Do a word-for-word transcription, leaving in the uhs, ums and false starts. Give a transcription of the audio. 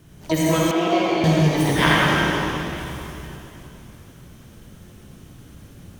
is located in the municipality.